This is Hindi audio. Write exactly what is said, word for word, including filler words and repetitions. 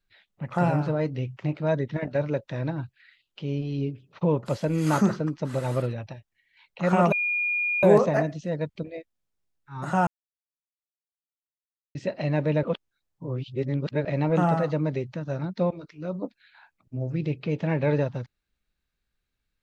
बट कसम से हाँ। भाई देखने के बाद इतना डर लगता है ना कि वो पसंद नापसंद सब बराबर हो जाता है। खैर हाँ मतलब वो ऐसा है ना, जैसे अगर तुमने, हाँ, हाँ जैसे एनाबेला को, वो ये दिन एनाबेल, पता है हाँ जब मैं देखता था ना तो मतलब मूवी देख के इतना डर जाता था।